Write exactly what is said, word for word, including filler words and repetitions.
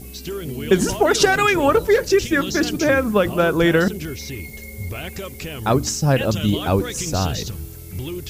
Steering wheel. Is this foreshadowing? What if we actually see a fish with hands like that later? Outside of the outside.